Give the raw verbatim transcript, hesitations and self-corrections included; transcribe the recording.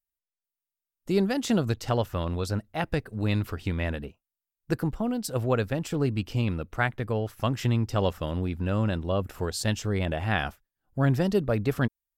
The invention of the telephone was an epic win for humanity. The components of what eventually became the practical, functioning telephone we've known and loved for a century and a half were invented by different